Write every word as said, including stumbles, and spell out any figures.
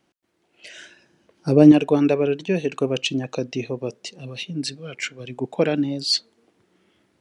Abanyarwanda bararyoherwa bacinya akadiho bati “Abahinzi bacu bari gukora neza